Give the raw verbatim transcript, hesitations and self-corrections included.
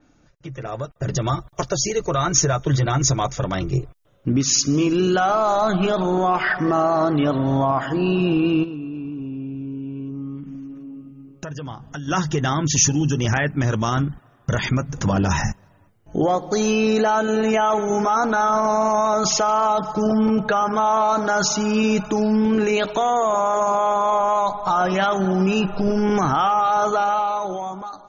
की तिलावत, तर्जमा और तफसीर कुरान सिरातुल जिनान समाअत फरमाएंगे। बिस्मिल्लाहिर्रहमानिर्रहीम। तर्जमा, अल्लाह के नाम से शुरू जो निहायत मेहरबान रहमत वाला है। वक़ीलल यौमा नंसाकुम कमा नसीतुम लिक़ा यौमिकुम हाज़ा वमा